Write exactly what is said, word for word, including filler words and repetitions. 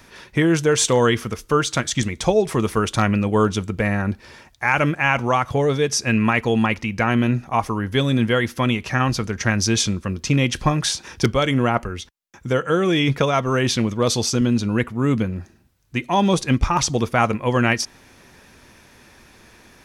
Here's their story for the first time, excuse me, told for the first time in the words of the band. Adam Ad Rock Horowitz and Michael Mike D. Diamond offer revealing and very funny accounts of their transition from the teenage punks to budding rappers. Their early collaboration with Russell Simmons and Rick Rubin, the almost impossible to fathom overnight